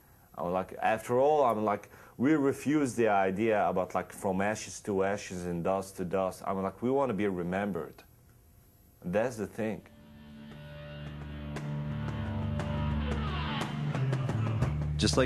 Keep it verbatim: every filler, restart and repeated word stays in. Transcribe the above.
I was like, after all, I'm like, we refuse the idea about like from ashes to ashes and dust to dust. I'm like, we want to be remembered. That's the thing. Just like